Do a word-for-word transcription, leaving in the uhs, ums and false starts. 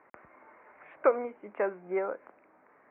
что мне сейчас делать